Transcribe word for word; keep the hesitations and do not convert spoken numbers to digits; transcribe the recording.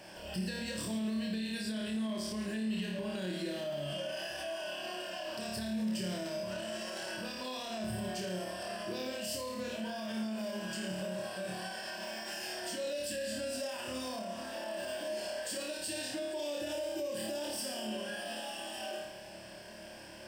دیدم یه خانومی بین زمین و آسمان هی میگه بنیا قتلوک و ما عرفوک و من شرب الماء منعوک. جلو چشم زهرا، جلو چشم مادر و دختر سما.